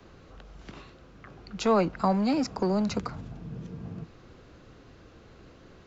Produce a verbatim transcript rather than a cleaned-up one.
джой а у меня есть кулончик